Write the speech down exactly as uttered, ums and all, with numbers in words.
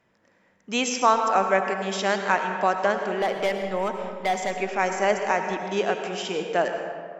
These forms of recognition are important to let them know their sacrifices are deeply appreciated.